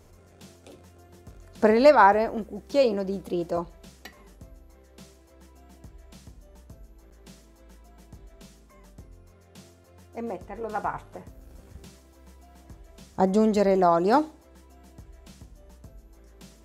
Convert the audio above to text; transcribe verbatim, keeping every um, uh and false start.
Prelevare un cucchiaino di trito. E metterlo da parte. Aggiungere l'olio.